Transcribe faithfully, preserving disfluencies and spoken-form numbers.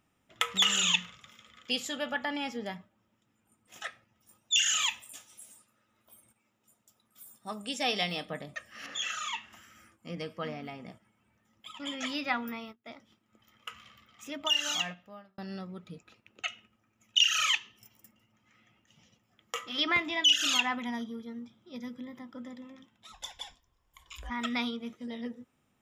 tissue पेपरटा निये आसु जा हगी साइलानी एपटे ए देख पळे आइला ए देख ये जाऊ ना एते से पळे अल्प बनबू ठीक ए मंदिर में मरा बेटा लगी हो जंदी ए देखले ताको दर फैन नहीं देखले